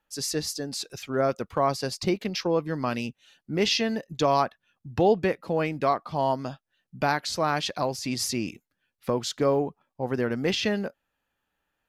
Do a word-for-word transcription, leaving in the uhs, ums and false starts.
assistance throughout the process. Take control of your money. mission.bullbitcoin.com backslash LCC. Folks, go over there to mission